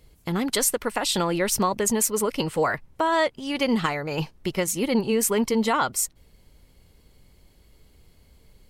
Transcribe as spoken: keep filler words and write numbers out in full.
And I'm just the professional your small business was looking for. But you didn't hire me because you didn't use LinkedIn Jobs.